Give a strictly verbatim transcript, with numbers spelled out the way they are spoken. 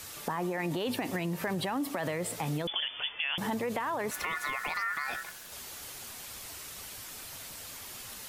Buy your engagement ring from Jones Brothers and you'll get one hundred dollars.